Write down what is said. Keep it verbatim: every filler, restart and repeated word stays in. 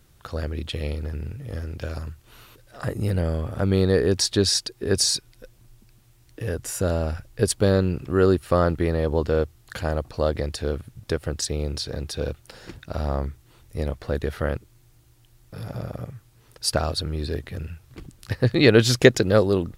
Calamity Jane, and and um, I, you know, I mean, it, it's just it's it's uh, it's been really fun being able to kind of plug into different scenes and to um, you know, play different uh, styles of music, and you know, just get to know little